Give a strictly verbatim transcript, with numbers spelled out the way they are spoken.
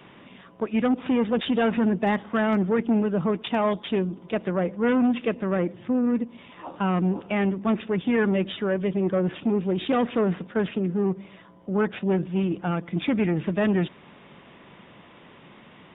What you don't see is what she does in the background, working with the hotel to get the right rooms, get the right food, um, and once we're here, make sure everything goes smoothly. She also is the person who works with the uh, contributors, the vendors.